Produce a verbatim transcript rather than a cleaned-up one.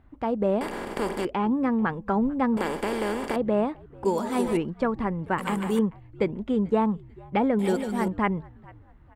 Cái Bé thuộc dự án ngăn mặn cống ngăn mặn Cái Lớn Cái Bé của hai huyện Châu Thành và An Biên, tỉnh Kiên Giang đã lần lượt hoàn thành.